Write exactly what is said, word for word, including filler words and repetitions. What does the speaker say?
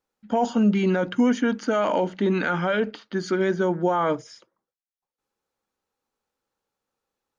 pochen die Naturschützer auf den Erhalt des Reservoirs.